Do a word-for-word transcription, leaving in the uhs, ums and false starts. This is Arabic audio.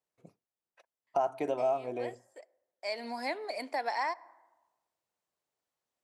بعد كده بقى آآ أعمل إيه؟ بُص، المهم أنت بقى